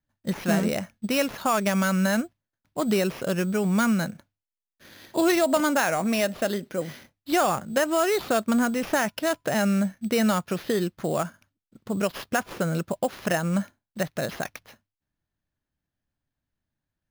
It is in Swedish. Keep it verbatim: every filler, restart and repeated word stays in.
i Sverige. Mm. Dels Hagamannen och dels Örebromannen. Och hur jobbar man där då med salivprov? Ja, där var det ju så att man hade säkrat en D N A-profil på, på brottsplatsen eller på offren, rättare sagt.